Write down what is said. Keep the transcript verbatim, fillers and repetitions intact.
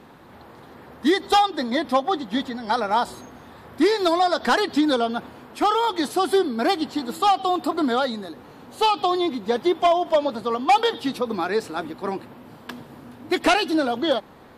이 정등에 초보지 주치는 알아라스. 이 농라라 가리티는라나 초록이 소수 메레기 치도 소동 토게 메와 있네. 소동이 자지 파우 파모도 맘맵 치초도 말했어 라비 그런. 이 가리티는라고요.